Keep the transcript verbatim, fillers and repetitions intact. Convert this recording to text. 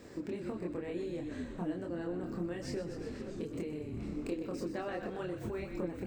complejo, que por ahí, hablando con algunos comercios este, que les consultaba de cómo les fue con la